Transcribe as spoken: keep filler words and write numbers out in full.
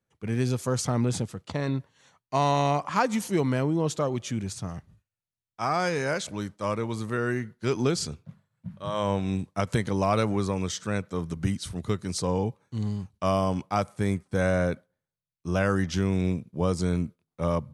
but it is a first time listen for Ken. Uh, how'd you feel, man? We're gonna start with you this time. I actually thought it was a very good listen. Um, I think a lot of it was on the strength of the beats from Cooking Soul. Mm. Um, I think that Larry June wasn't uh,